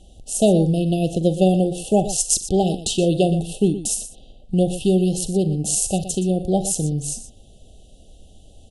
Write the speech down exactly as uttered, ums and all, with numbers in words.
So may neither the vernal frosts blight your young fruits, nor furious winds scatter your blossoms.